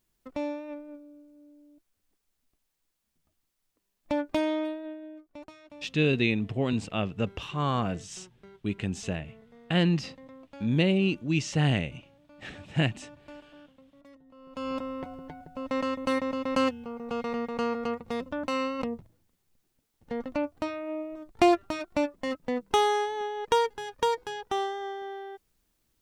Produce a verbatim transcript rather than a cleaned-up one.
Understood the importance of the pause, we can say. And may we say that